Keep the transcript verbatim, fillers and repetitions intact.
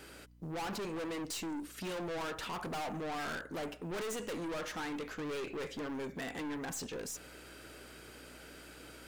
wanting women to feel more, talk about more? Like, what is it that you are trying to create with your movement and your messages?